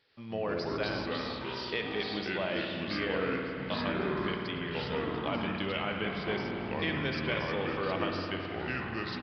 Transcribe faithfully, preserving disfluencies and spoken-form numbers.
more sense if it was like year one hundred fifty or so. I've been doing, I've been this in this vessel for one hundred fifty.